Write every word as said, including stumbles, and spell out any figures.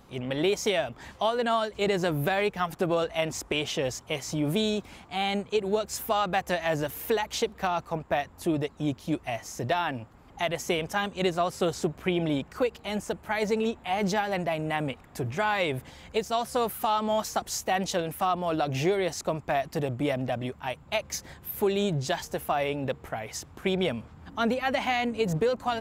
in Malaysia. All in all, it is a very comfortable and spacious S U V, and it works far better as a flagship car compared to the E Q S sedan. At the same time, it is also supremely quick and surprisingly agile and dynamic to drive. It's also far more substantial and far more luxurious compared to the B M W i X, fully justifying the price premium. On the other hand, its build quality